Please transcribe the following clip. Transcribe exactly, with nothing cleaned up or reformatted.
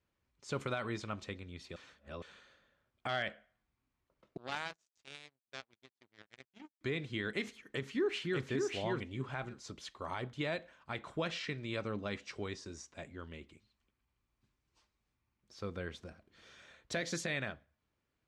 So for that reason, I'm taking U C L A. All right. Last team that we get to here. And if you've been here, if you're, if you're here if this you're long here, and you haven't subscribed yet, I question the other life choices that you're making. So there's that. Texas A and M.